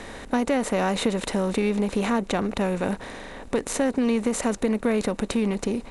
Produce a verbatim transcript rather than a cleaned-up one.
I dare say I should have told you even if he had jumped over, but certainly this has been a great opportunity.